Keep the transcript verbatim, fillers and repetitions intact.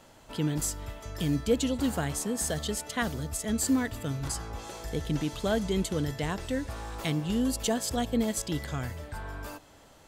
documents in digital devices such as tablets and smartphones. They can be plugged into an adapter and used just like an S D card.